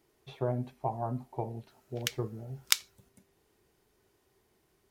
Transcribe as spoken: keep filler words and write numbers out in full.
Bush rent farm called Waterville.